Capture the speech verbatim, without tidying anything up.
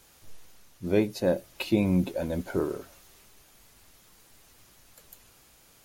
Vata, king and emperor.